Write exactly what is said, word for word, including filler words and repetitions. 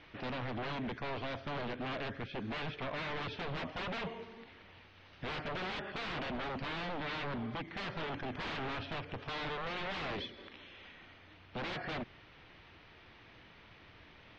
that I have laid because I find it my efforts at best are always somewhat feeble. And I can be like Paul at one time, that I would be careful in comparing myself to Paul in many ways. But I could